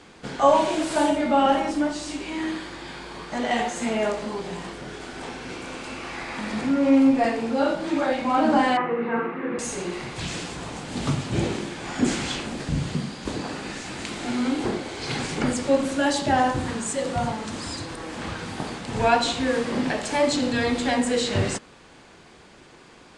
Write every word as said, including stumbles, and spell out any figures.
Open the front of your body as much as you can. And exhale, pull back. Mm-hmm. Then look to where you want to land and jump through the seat. Mm-hmm. Let's pull the flesh back and sit bones. Watch your attention during transitions.